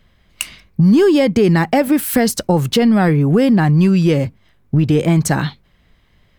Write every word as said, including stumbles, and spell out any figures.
New Year Day na every first of January wey na new year we dey enter.